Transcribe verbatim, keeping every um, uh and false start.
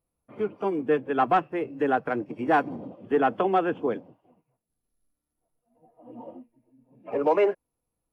Houston desde la base de la tranquilidad, de la toma de suelo. El momento